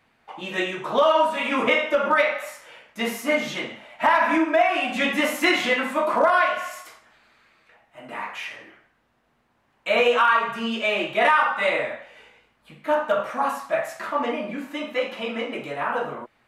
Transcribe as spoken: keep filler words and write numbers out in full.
Either you close or you hit the bricks. Decision. Have you made your decision for Christ? And action. A I D A. Get out there. You got the prospects coming in. You think they came in to get out of the room.